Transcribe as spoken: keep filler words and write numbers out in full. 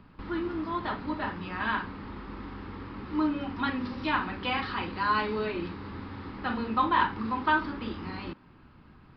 เฮ้ยมึงโง่แต่พูดแบบเนี้ยมึงมันทุกอย่างมันแก้ไขได้เว้ยแต่มึงต้องแบบมึงต้องตั้งสติไง